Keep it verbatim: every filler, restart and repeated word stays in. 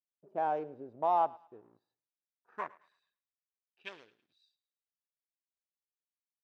Italians as mobsters, crooks, killers.